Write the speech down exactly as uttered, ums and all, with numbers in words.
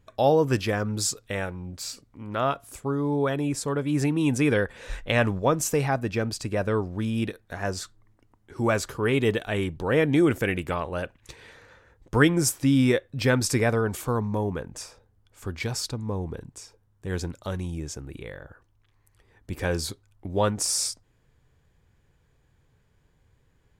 all of the gems, and not through any sort of easy means either. And once they have the gems together, Reed has, who has created a brand new Infinity Gauntlet, brings the gems together, and for a moment, for just a moment, there's an unease in the air. Because once